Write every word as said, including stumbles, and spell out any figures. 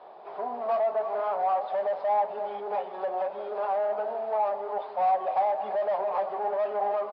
ثم رددناه أسفل سافلين إلا الذين آمنوا وعملوا الصالحات فلهم أجر غير ممنون